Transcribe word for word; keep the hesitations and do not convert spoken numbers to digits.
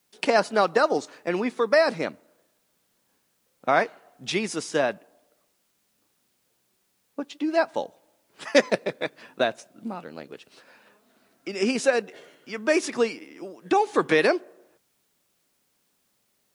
casting out devils, and we forbade him. All right? Jesus said, what'd you do that for? That's modern language. He said, you basically, don't forbid him.